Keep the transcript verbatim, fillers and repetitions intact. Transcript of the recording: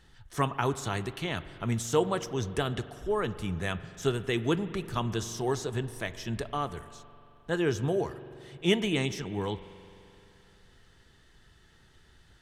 from outside the camp. I mean, so much was done to quarantine them so that they wouldn't become the source of infection to others. Now, there's more. In the ancient world,